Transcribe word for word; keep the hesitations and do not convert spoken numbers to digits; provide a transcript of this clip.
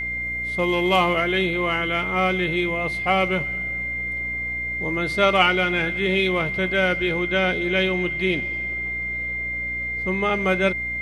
صلى الله عليه وعلى آله وأصحابه ومن سار على نهجه واهتدى بهداه إلى يوم الدين. ثم أما درس